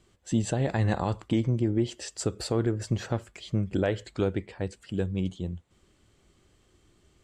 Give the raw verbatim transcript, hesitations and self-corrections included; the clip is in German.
Sie sei eine Art Gegengewicht zur pseudowissenschaftlichen Leichtgläubigkeit vieler Medien.